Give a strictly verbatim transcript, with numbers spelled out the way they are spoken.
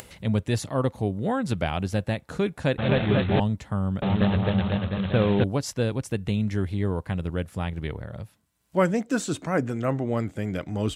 And what this article warns about is that that could cut your long-term benefit. So what's the what's the danger here, or kind of the red flag to be aware of? Well, I think this is probably the number one thing that most